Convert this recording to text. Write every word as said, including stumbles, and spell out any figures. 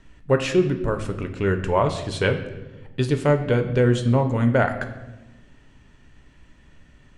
What should be perfectly clear to us, he said, is the fact that there is no going back.